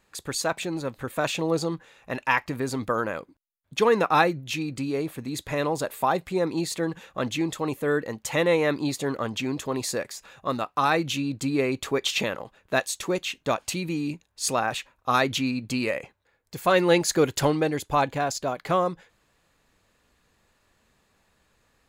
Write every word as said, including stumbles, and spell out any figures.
perceptions of professionalism, and activism burnout. Join the I G D A for these panels at five p m Eastern on June twenty-third and ten a m Eastern on June twenty-sixth on the I G D A Twitch channel. That's twitch.tv slash IGDA. To find links, go to tonebenderspodcast dot com.